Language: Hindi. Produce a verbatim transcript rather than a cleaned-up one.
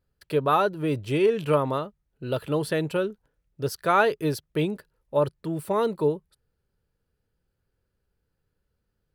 के बाद वे jail drama Lucknow central, the sky is pink और तूफ़ान को